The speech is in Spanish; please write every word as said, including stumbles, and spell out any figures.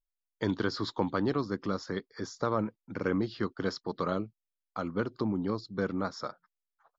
Entre sus compañeros de clase estaban Remigio Crespo Toral, Alberto Muñoz Vernaza.